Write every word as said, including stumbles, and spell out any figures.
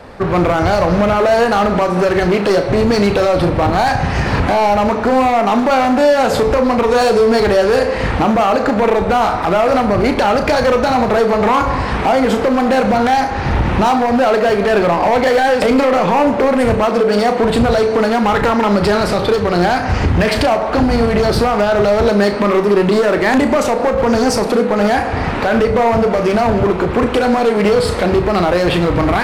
பண்ணுறாங்க. ரொம்ப நாளாகவே நானும் பார்த்துட்டு இருக்கேன். வீட்டை எப்பயுமே நீட்டாக தான் வச்சுருப்பாங்க. நமக்கும் நம்ம வந்து சுத்தம் பண்ணுறது எதுவுமே கிடையாது, நம்ம அழுக்கு போடுறது தான். அதாவது நம்ம வீட்டை அழுக்காக்குறது தான் நம்ம ட்ரை பண்ணுறோம். அவங்க சுத்தம் பண்ணிட்டே இருப்பாங்க, நாம் வந்து அழுக்காக்கிட்டே இருக்கிறோம். ஓகே गाइस, எங்களோட ஹோம் டூர் நீங்கள் பார்த்துருப்பீங்க. பிடிச்சிருந்தா லைக் பண்ணுங்கள், மறக்காமல் நம்ம சேனலை சப்ஸ்கிரைப் பண்ணுங்கள். நெக்ஸ்ட் அப்கமிங் வீடியோஸ்லாம் வேறு லெவலில் மேக் பண்ணுறதுக்கு ரெடியாக இருக்கேன். கண்டிப்பாக சப்போர்ட் பண்ணுங்கள், சப்ஸ்கிரைப் பண்ணுங்கள். கண்டிப்பாக வந்து பார்த்தீங்கன்னா உங்களுக்கு பிடிக்கிற மாதிரி வீடியோஸ் கண்டிப்பாக நான் நிறைய விஷயங்கள் பண்ணுறேன்.